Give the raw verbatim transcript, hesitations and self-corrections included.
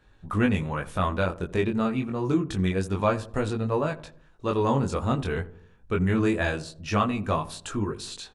grinning when I found out that they did not even allude to me as the vice president-elect, let alone as a hunter, but merely as Johnny Goff's tourist.